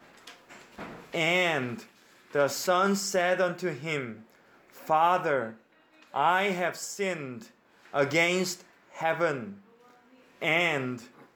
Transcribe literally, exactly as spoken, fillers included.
And the son said unto him, Father, I have sinned against heaven and